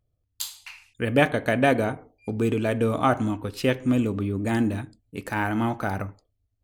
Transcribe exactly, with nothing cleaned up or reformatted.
Rebecca Kadaga obedo lado ot moko cik me lobo Uganda i kare ma okato.